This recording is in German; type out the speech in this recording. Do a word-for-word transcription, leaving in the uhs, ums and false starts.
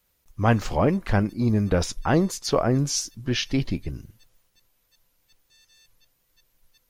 Mein Freund kann Ihnen das eins zu eins bestätigen.